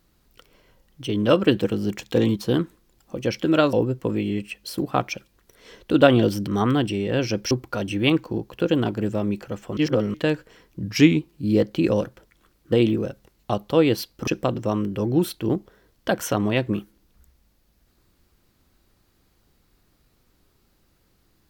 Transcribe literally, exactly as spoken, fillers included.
Dzień dobry, drodzy czytelnicy, chociaż tym razem by powiedzieć słuchacze. Tu Daniel, mam nadzieję, że próbka dźwięku, który nagrywa mikrofon G Yeti Orb Daily Web, a to jest przypadł Wam do gustu, tak samo jak mi.